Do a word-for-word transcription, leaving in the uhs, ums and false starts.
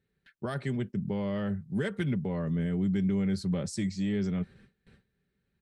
rocking with the bar, repping the bar, man. We've been doing this for about six years, and I'm